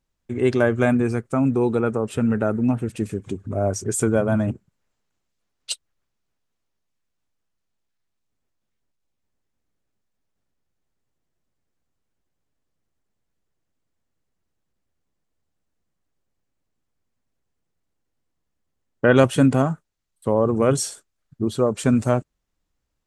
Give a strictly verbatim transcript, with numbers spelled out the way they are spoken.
एक life line दे सकता हूँ, दो गलत ऑप्शन मिटा दूंगा, फिफ्टी फिफ्टी, बस इससे ज्यादा नहीं। पहला ऑप्शन था सौर वर्ष, दूसरा ऑप्शन था